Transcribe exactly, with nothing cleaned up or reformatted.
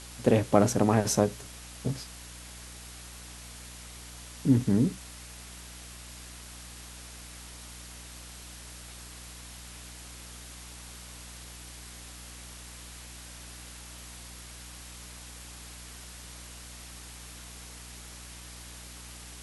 tres para ser más exactos. Ujú.